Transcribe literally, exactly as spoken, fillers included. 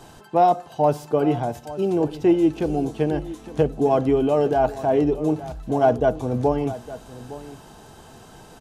و پاسکاری هست. این نکته ایه که ممکنه پپ گواردیولا رو در خرید اون مردد کنه. با این